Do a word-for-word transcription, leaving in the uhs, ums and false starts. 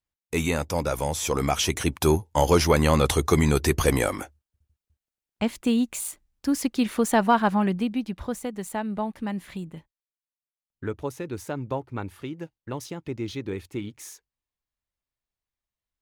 Ayez un temps d'avance sur le marché crypto en rejoignant notre communauté premium. F T X, tout ce qu'il faut savoir avant le début du procès de Sam Bankman-Fried. Le procès de Sam Bankman-Fried, l'ancien P D G de F T X,